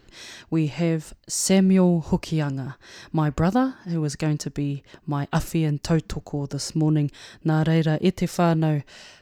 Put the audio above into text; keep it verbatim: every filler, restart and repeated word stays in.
We have Samuel Hokianga, my brother, who is going to be my awhi and tautoko this morning. Nā reira, e te whānau,